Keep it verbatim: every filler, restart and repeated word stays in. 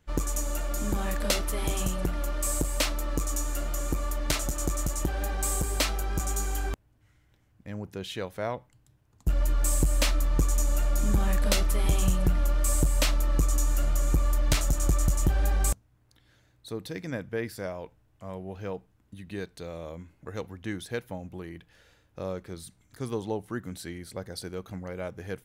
Marco Dane. And with the shelf out. Marco Dane. So taking that bass out uh, will help you get um, or help reduce headphone bleed, because uh, because those low frequencies, like I said, they'll come right out of the head